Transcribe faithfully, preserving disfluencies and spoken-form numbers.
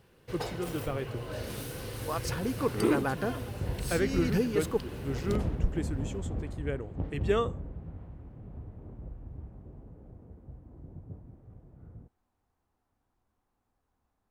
Optimum de Pareto. Avec le jeu, le jeu, toutes les solutions sont équivalentes. Eh bien,